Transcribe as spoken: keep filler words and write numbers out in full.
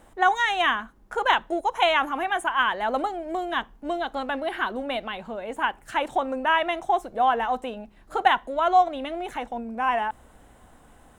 แล้วไงอ่ะคือแบบกูก็พยายามทำให้มันสะอาดแล้วแล้วมึงมึงอ่ะมึงอ่ะเกินไปมึงหารูมเมทใหม่เหยไอ้สัตว์ใครทนมึงได้แม่งโคตรสุดยอดแล้วเอาจริงคือแบบกูว่าโลกนี้แม่งไม่มีใครทนมึงได้แล้ว